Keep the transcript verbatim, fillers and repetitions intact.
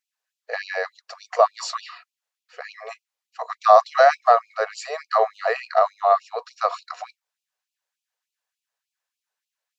آآ كنت باطلع مسرح فاهمني، فكنت على طول قاعد مع المدرسين أو مع إيه، أو مع في أوضة الخ